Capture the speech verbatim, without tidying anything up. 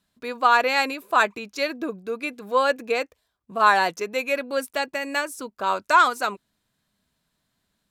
येवपी वारें आनी फाटीचेर दुगदुगीत वत घेत व्हाळाचे देगेर बसतां तेन्ना सुखावतां हांव सामको.